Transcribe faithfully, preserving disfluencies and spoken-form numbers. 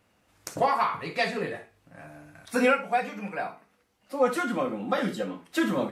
夸哈的感受来了。嗯，这女儿不坏就这么个了。这我就这么用，没有结嘛，就这么。